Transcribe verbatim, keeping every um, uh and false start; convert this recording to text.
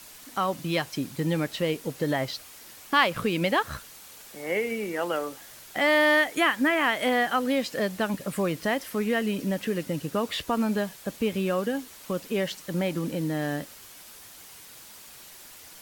Al Biati, de nummer twee op de lijst. Hi, goedemiddag. Hey, hallo. Uh, ja, nou ja, uh, allereerst uh, dank voor je tijd. Voor jullie natuurlijk denk ik ook spannende uh, periode. Voor het eerst uh, meedoen in... Uh,